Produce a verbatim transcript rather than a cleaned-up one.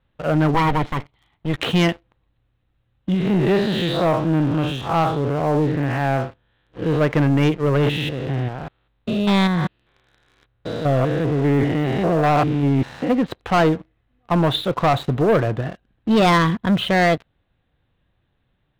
in a way that's like, you can't, this is always going to have, like, an innate relationship. Yeah. Uh, a lot of, I think it's probably almost across the board, I bet. Yeah, I'm sure it's